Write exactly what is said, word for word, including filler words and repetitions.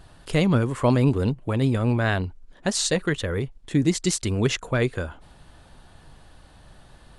came over from England when a young man, as secretary to this distinguished Quaker.